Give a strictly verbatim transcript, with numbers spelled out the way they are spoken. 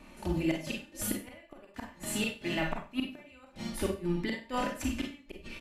Congelación se debe colocar siempre en la parte inferior sobre un plato recipiente